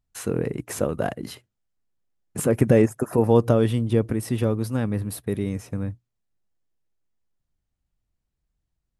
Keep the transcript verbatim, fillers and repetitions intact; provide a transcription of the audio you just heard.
Nossa, véi, que saudade. Só que daí, se tu for voltar hoje em dia pra esses jogos, não é a mesma experiência, né?